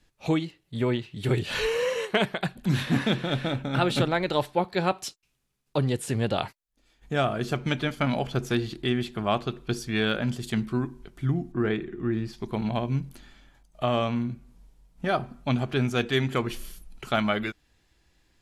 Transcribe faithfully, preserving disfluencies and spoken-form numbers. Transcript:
Hui, jui, jui. Habe ich schon lange drauf Bock gehabt und jetzt sind wir da. Ja, ich habe mit dem Film auch tatsächlich ewig gewartet, bis wir endlich den Blu-ray-Release bekommen haben. Ähm, ja, und habe den seitdem, glaube ich, dreimal gesehen.